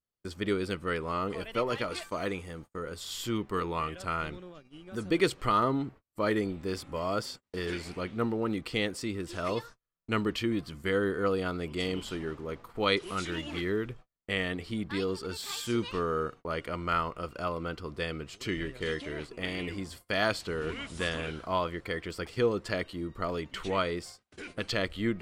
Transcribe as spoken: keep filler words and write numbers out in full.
This video isn't very long. It felt like I was fighting him for a super long time. The biggest problem fighting this boss is, like, number one, you can't see his health. Number two, it's very early on in the game, so you're like quite under geared, and he deals a super like amount of elemental damage to your characters, and he's faster than all of your characters. Like, he'll attack you probably twice, attack you